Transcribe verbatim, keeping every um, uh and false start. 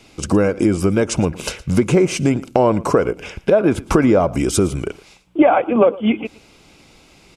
Grant is the next one. Vacationing on credit. That is pretty obvious, isn't it? Yeah, look, you,